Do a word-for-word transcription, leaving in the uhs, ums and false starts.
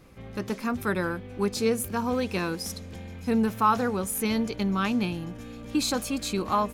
But the Comforter, which is the Holy Ghost, whom the Father will send in my name, he shall teach you all